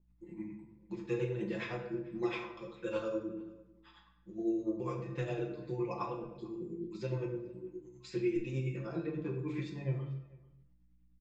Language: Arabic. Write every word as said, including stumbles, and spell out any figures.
قلت لك نجاحات ما حققتها، وبعد ثالث وطول وعرض وزمن وثري دي يا معلم، انت بتقول في شنو؟